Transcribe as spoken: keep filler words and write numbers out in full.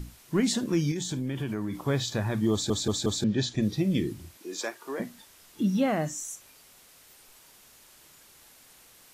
Recently you submitted a request to have your S O S M discontinued. Is that correct? Yes.